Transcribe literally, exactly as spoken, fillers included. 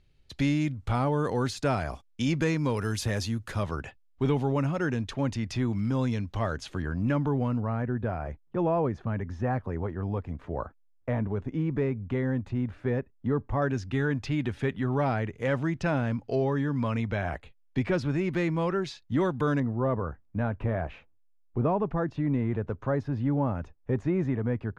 Speed, power, or style, eBay Motors has you covered. With over one hundred twenty-two million parts for your number one ride or die, you'll always find exactly what you're looking for. And with eBay Guaranteed Fit, your part is guaranteed to fit your ride every time or your money back. Because with eBay Motors, you're burning rubber, not cash. With all the parts you need at the prices you want, it's easy to make your